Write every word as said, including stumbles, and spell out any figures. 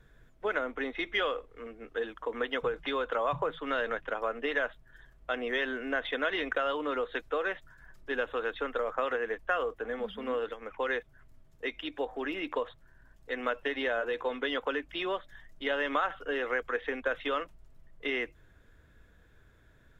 Bueno, en principio el convenio colectivo de trabajo es una de nuestras banderas a nivel nacional y en cada uno de los sectores de la Asociación Trabajadores del Estado. Tenemos uno de los mejores equipos jurídicos en materia de convenios colectivos y además eh, representación eh,